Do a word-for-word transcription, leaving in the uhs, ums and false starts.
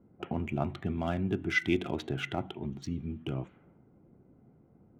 und Landgemeinde besteht aus der Stadt und sieben Dörfern.